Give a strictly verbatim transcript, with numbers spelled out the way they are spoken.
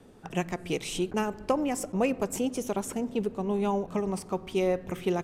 raka piersi. Natomiast moi pacjenci coraz chętniej wykonują kolonoskopię profilaktykę.